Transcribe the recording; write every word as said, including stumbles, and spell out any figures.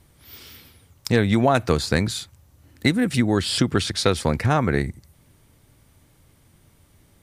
You know, you want those things. Even if you were super successful in comedy,